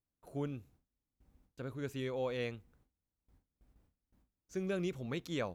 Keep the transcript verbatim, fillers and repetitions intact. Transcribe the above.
คุณจะไปคุยกับ ซี อี โอ เองซึ่งเรื่องนี้ผมไม่เกี่ยว